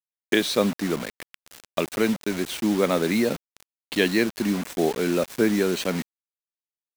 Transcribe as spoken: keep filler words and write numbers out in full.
es Antidamec, al frente de su ganadería, que ayer triunfó en la feria de San